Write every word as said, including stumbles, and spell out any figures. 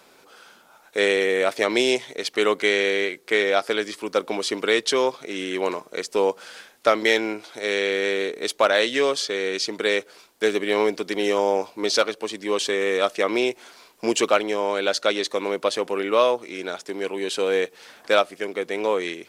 eh, hacia mí. Espero que, que hacerles disfrutar como siempre he hecho y bueno, esto también eh, es para ellos. Eh, siempre desde el primer momento he tenido mensajes positivos eh, hacia mí, mucho cariño en las calles cuando me paseo por Bilbao y nada, estoy muy orgulloso de, de la afición que tengo y,